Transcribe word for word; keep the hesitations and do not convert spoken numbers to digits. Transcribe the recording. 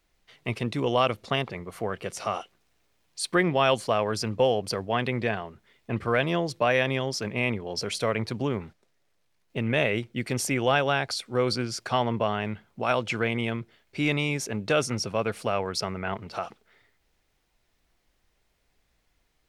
and can do a lot of planting before it gets hot. Spring wildflowers and bulbs are winding down, and perennials, biennials, and annuals are starting to bloom. In May, you can see lilacs, roses, columbine, wild geranium, peonies, and dozens of other flowers on the mountaintop.